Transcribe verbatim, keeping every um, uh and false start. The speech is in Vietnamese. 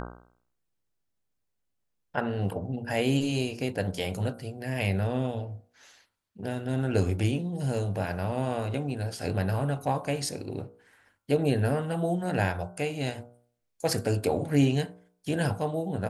Anh cũng thấy cái tình trạng con nít hiện nay nó nó nó, nó lười biếng hơn, và nó giống như là sự mà nói nó có cái sự giống như nó nó muốn nó là một cái, ờ, có sự tự chủ riêng á, chứ nó không có muốn là nó